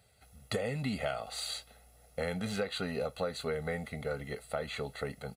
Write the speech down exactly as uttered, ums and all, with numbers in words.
Dandy House. And this is actually a place where men can go to get facial treatment.